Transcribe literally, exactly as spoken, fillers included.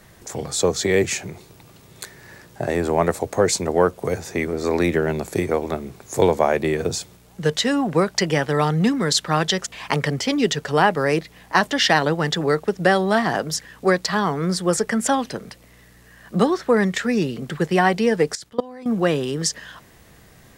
full association. Uh, he was a wonderful person to work with. He was a leader in the field and full of ideas. The two worked together on numerous projects and continued to collaborate after Schaller went to work with Bell Labs, where Townes was a consultant. Both were intrigued with the idea of exploring waves